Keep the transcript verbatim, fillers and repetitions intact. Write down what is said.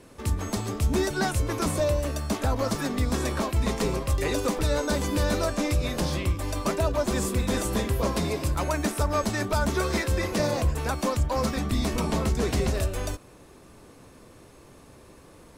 Needless me to say, that was the music of the day. They used to play a nice melody in G, but that was the sweetest thing for me. And when the song of the banjo hit the air, that was all the people want to hear.